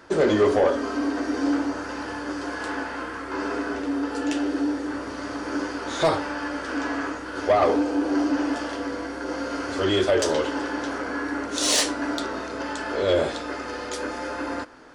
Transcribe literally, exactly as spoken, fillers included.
Then you go for it. Ha! Wow. It's really a tight road. Uh.